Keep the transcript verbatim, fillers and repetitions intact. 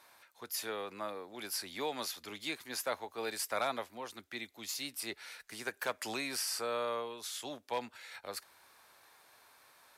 Хоть на улице Йомас, в других местах около ресторанов можно перекусить, и какие-то котлы с э, супом.